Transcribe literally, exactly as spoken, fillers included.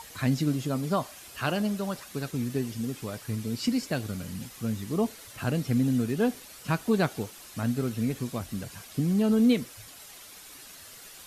간식을 주시면서 다른 행동을 자꾸 자꾸 유도해 주시는 게 좋아요. 그 행동이 싫으시다 그러면요. 그런 식으로 다른 재밌는 놀이를 자꾸 자꾸 만들어 주는 게 좋을 것 같습니다. 자, 김연우님.